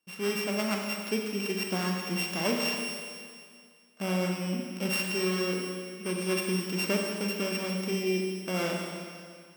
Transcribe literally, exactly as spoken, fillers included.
Je voulais savoir un petit peu tes expériences de stage. Euh, est-ce que bah, déjà que c'était chouette parce qu'elles ont été euh,